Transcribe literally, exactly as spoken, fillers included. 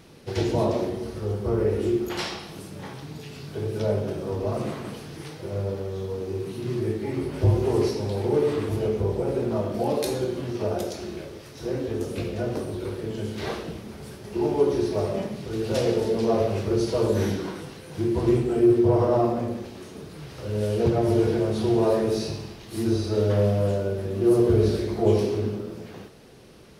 Факт перелік територіальних громад, в яких в поточному році буде проведена модернізація центрів надання адміністративних послуг. другого числа приїжджає повноважний представник відповідної програми, яка буде фінансуватись із європейських коштів.